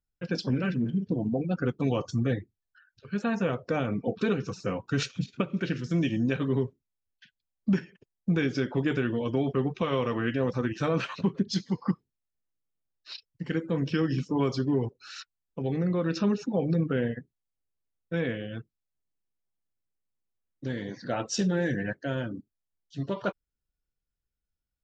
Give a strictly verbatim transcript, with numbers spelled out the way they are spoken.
그때 전날 좀 음식도 못 먹나 그랬던 것 같은데 회사에서 약간 엎드려 있었어요. 그래서 사람들이 무슨 일 있냐고. 근데, 근데 이제 고개 들고 어, 너무 배고파요라고 얘기하고 다들 이상한 사람 보는지 보고 그랬던 기억이 있어가지고 아, 먹는 거를 참을 수가 없는데 네, 네. 그 아침을 약간 김밥